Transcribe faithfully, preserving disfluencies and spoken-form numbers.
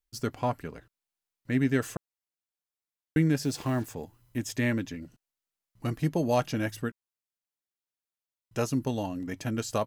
because they're popular. Maybe they're friends. Doing this is harmful. It's damaging. When people watch an expert doesn't belong, they tend to stop